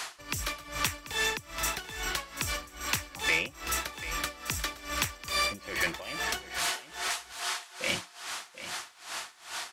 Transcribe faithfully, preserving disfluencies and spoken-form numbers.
Okay. Insertion point.